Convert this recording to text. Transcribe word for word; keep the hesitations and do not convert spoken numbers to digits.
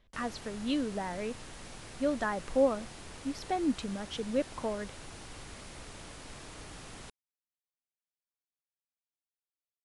As for you, Larry, you'll die poor. You spend too much in whipcord.